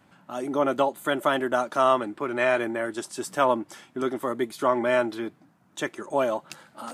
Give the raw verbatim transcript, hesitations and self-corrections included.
Uh, you can go on adult friend finder dot com and put an ad in there. Just just tell them you're looking for a big strong man to check your oil. Uh,